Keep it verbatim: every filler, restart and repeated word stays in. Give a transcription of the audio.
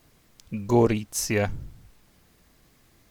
Gorizia